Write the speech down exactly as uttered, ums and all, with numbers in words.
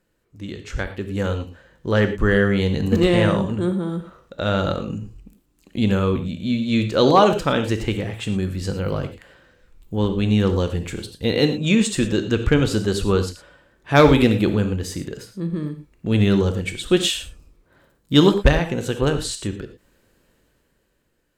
the attractive young librarian in the yeah, town. Uh-huh. Um, you know, you, you a lot of times they take action movies and they're like, well, we need a love interest. And, and used to, the, the premise of this was, how are we going to get women to see this? Mm-hmm. We need a love interest, which you look back and it's like, well, that was stupid.